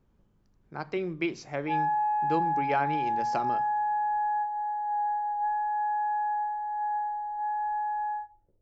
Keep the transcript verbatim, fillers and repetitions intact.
Nothing beats having Dum Briyani in the summer.